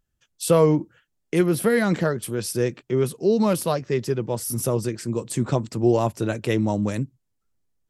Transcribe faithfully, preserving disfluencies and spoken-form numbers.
So it was very uncharacteristic. It was almost like they did a Boston Celtics and got too comfortable after that game one win.